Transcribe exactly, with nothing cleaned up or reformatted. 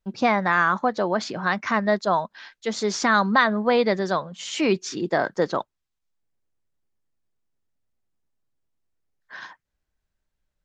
片啊，或者我喜欢看那种就是像漫威的这种续集的这种。